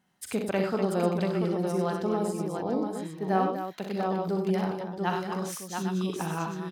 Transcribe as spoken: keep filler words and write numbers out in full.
prechodové obdobie medzi letom a zimou, teda od takého obdobia ľahkosti a